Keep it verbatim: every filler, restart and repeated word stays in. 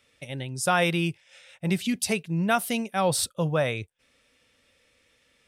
and anxiety. And if you take nothing else away,